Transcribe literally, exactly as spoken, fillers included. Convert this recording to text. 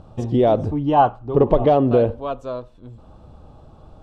Jad. Jad. Propaganda. Tak, władza...